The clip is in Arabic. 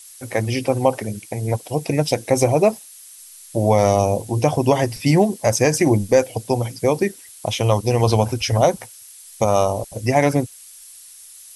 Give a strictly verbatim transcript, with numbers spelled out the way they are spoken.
كديجيتال ماركتنج، انك تحط لنفسك كذا هدف و... وتاخد واحد فيهم اساسي والباقي تحطهم احتياطي، عشان لو الدنيا ما ظبطتش معاك. فدي حاجه لازم